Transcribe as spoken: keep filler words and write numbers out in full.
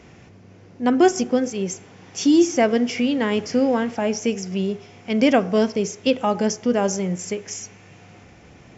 number sequence is T seven three nine two one five six V and date of birth is eight August two thousand and six